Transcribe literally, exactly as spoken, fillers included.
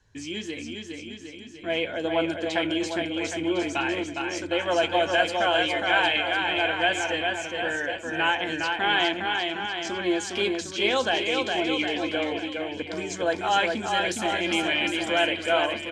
is using, using, using, right, or the one that the Chinese Chinese moon by. So they were like, oh, that's probably your guy. He got arrested for not his crime. So when he escaped jail that day, twenty years ago, the police were like, oh, he's innocent anyway, just let it go.